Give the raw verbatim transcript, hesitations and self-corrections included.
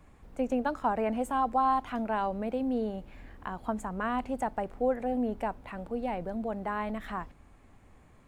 จริงๆต้องขอเรียนให้ทราบว่าทางเราไม่ได้มีความสามารถที่จะไปพูดเรื่องนี้กับทางผู้ใหญ่เบื้องบนได้นะคะ